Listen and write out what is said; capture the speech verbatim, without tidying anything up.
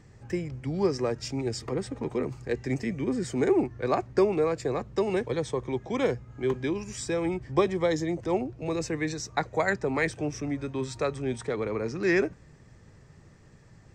trinta e duas latinhas. Olha só que loucura. É trinta e duas, isso mesmo? É latão, né? Latinha, latão, né? Olha só que loucura. Meu Deus do céu, hein? Budweiser, então, uma das cervejas, a quarta mais consumida dos Estados Unidos, que agora é brasileira.